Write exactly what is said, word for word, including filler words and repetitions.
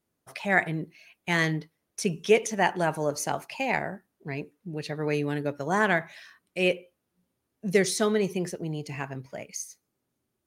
self-care and, and to get to that level of self-care, right? Whichever way you want to go up the ladder, it, there's so many things that we need to have in place.